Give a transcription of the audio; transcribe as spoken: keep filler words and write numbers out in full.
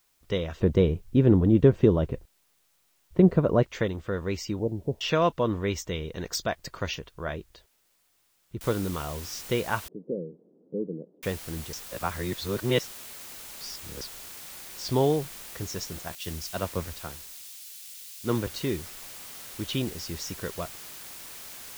day after day, even when you don't feel like it. Think of it like training for a race. You wouldn't show up on race day and expect to crush it, right? You put in the miles, day after day, building it, strengthening just batter your weakness. Small, consistent actions add up over time. Number two, routine is your secret weapon.